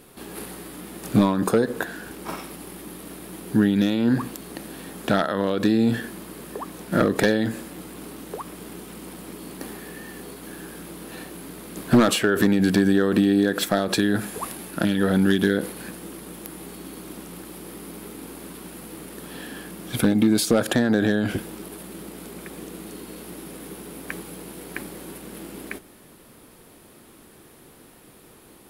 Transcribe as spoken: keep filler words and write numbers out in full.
long click, rename, .old, OK. I'm not sure if you need to do the O D E X file too. I'm going to go ahead and redo it. If I can do this left-handed here.